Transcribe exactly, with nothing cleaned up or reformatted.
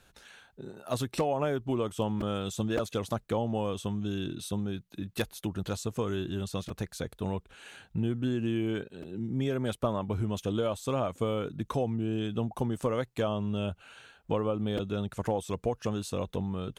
Alltså Klarna är ett bolag som, som vi älskar att snacka om och som vi som är ett jättestort intresse för i, i den svenska techsektorn, och nu blir det ju mer och mer spännande på hur man ska lösa det här, för det kom ju, de kom ju förra veckan, var det väl med en kvartalsrapport som visar att de